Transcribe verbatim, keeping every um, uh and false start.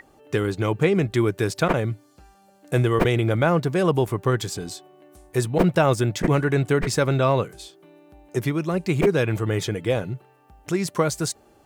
There is no payment due at this time, and the remaining amount available for purchases is one thousand two hundred thirty-seven dollars. If you would like to hear that information again, please press the